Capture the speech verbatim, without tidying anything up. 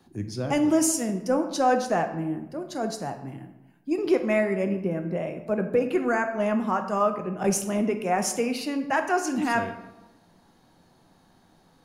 Exactly. And listen, don't judge that man. Don't judge that man. You can get married any damn day, but a bacon wrapped lamb hot dog at an Icelandic gas station, that doesn't happen.